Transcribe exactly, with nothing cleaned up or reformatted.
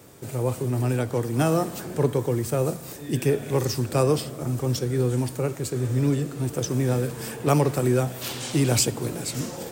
Se trabaja de una manera coordinada, protocolizada y que los resultados han conseguido demostrar que se disminuye con estas unidades la mortalidad y las secuelas, ¿no?